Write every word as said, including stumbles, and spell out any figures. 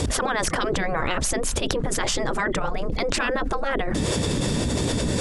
Someone has come during our absence, taking possession of our dwelling and trodden up the ladder.